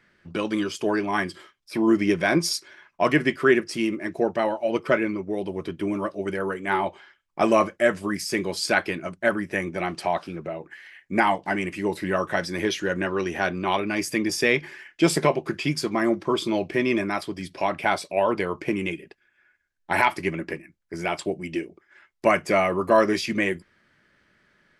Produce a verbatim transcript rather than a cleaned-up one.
building your storylines through the events. I'll give the creative team and Court Bauer all the credit in the world of what they're doing right over there right now. I love every single second of everything that I'm talking about. Now, I mean, if you go through the archives and the history, I've never really had not a nice thing to say. Just a couple critiques of my own personal opinion, and that's what these podcasts are. They're opinionated. I have to give an opinion because that's what we do. But uh, regardless, you may